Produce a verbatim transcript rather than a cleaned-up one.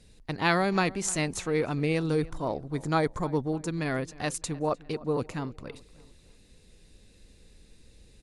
An arrow may be sent through a mere loophole with no probable demerit as to what it will accomplish.